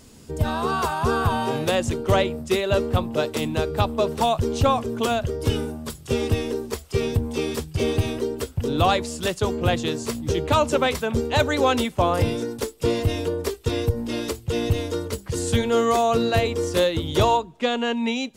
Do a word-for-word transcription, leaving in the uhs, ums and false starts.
Da. There's a great deal of comfort in a cup of hot chocolate. Life's little pleasures, you should cultivate them, everyone you find. 'Cause sooner or later you're gonna need